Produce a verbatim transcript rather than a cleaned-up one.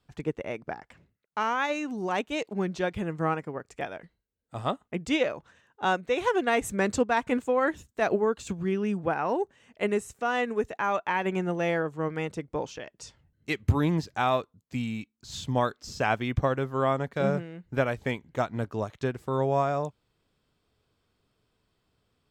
have to get the egg back. I like it when Jughead and Veronica work together. Uh-huh. I do. Um, they have a nice mental back and forth that works really well and is fun without adding in the layer of romantic bullshit. It brings out the smart, savvy part of Veronica mm-hmm. that I think got neglected for a while.